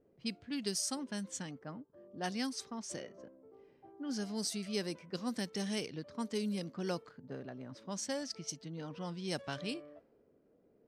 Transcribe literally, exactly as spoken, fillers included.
Depuis plus de cent vingt-cinq ans, l'Alliance française. Nous avons suivi avec grand intérêt le trente et unième colloque de l'Alliance française qui s'est tenu en janvier à Paris.